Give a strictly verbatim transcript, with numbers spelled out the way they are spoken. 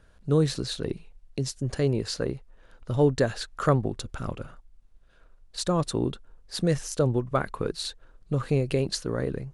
Noiselessly, instantaneously, the whole desk crumbled to powder. Startled, Smith stumbled backwards, knocking against the railing.